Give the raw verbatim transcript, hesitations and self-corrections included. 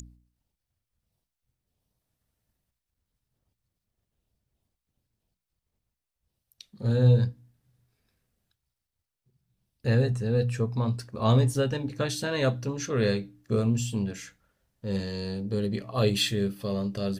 Ee, evet evet çok mantıklı. Ahmet zaten birkaç tane yaptırmış oraya görmüşsündür. Ee, böyle bir ay ışığı falan tarzı